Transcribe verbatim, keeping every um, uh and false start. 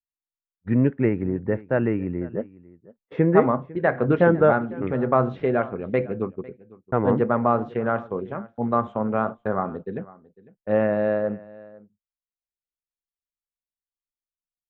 Günlükle ilgiliydi, defterle ilgiliydi. Şimdi Tamam. Bir dakika dur şimdi. Ben ilk önce bazı şeyler soracağım. Bekle dur dur. Tamam. Önce ben bazı şeyler soracağım. Ondan sonra devam edelim. Ee,